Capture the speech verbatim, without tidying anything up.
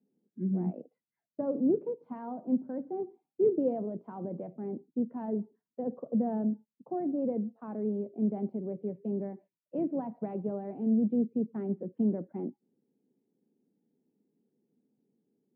Mm-hmm. Right. So you can tell in person, you'd be able to tell the difference because the the corrugated pottery indented with your finger is less regular, and you do see signs of fingerprints.